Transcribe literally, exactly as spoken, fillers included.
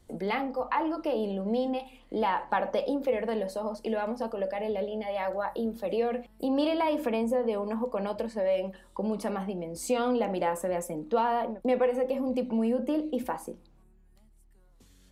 blanco, algo que ilumine la parte inferior de los ojos, y lo vamos a colocar en la línea de agua inferior. Y mire la diferencia de un ojo con otro, se ven con mucha más dimensión, la mirada se ve acentuada. Me parece que es un tip muy útil y fácil.